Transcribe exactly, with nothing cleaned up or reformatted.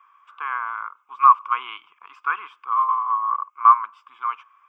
Что я узнал в твоей истории, что мама действительно очень